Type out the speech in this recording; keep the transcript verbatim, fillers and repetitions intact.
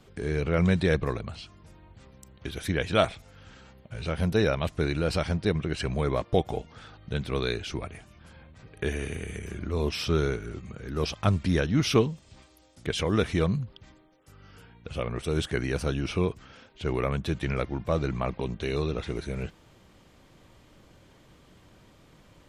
eh, realmente hay problemas. Es decir, aislar a esa gente y además pedirle a esa gente, hombre, que se mueva poco dentro de su área. Eh, los eh, los anti-Ayuso, que son legión, ya saben ustedes que Díaz Ayuso seguramente tiene la culpa del mal conteo de las elecciones